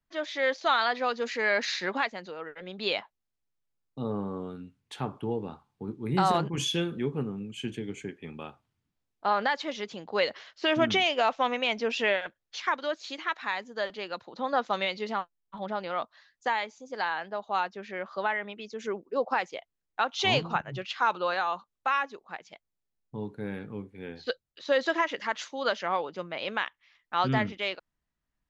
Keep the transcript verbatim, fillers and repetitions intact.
就是算完了之后就是十块钱左右人民币。嗯，差不多吧，我我印象哦不深，有可能是这个水平吧。哦，那确实挺贵的。所以说嗯这个方便面就是差不多其他牌子的这个普通的方便面，就像红烧牛肉，在新西兰的话就是合完人民币就是五六块钱，然后这一款呢哦就差不多要八九块钱。，OK OK，所以所以最开始它出的时候我就没买，然后但是嗯这个